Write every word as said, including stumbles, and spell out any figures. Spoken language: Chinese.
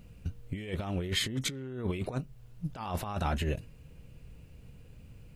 岳刚为时之为官，大发达之人。